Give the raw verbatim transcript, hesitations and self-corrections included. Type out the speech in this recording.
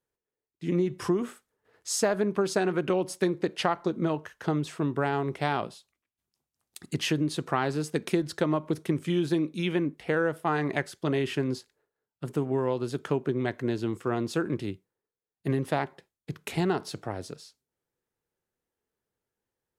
Do you need proof? seven percent of adults think that chocolate milk comes from brown cows. It shouldn't surprise us that kids come up with confusing, even terrifying explanations of the world as a coping mechanism for uncertainty. And in fact, it cannot surprise us.